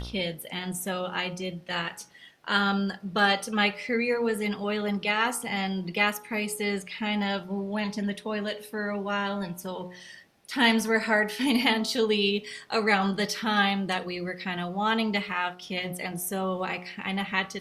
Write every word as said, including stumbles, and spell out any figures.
kids, and so I did that. Um, but my career was in oil and gas, and gas prices kind of went in the toilet for a while, and so times were hard financially around the time that we were kind of wanting to have kids, and so I kind of had to